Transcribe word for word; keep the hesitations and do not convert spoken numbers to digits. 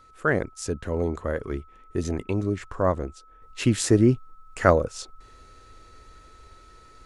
France, said Tarling quietly, is an English province. Chief city, Calais.